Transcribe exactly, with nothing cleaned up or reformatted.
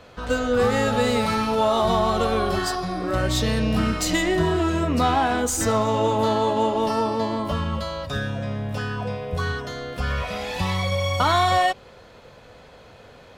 The living waters rush into my soul. I